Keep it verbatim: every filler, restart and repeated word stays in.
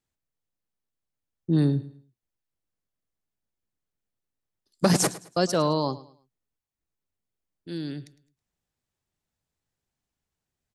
음, 맞아, 맞아. 음,